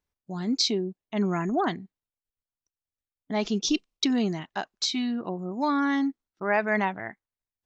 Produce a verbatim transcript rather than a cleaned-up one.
one, two, and run one. And I can keep doing that up two over one forever and ever.